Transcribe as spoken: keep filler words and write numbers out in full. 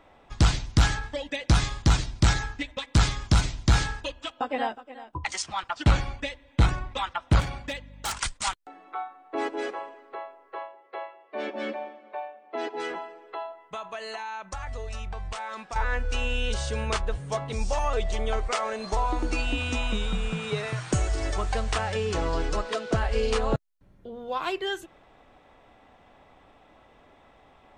Fuck it up. I just wanna fuck that. Wanna fuck that. Babala bago ibaba ang panties. Yung motherfucking boy, Junior Crown and Bombay. Yeah. Wag kang paiyot, wag kang paiyot. Why does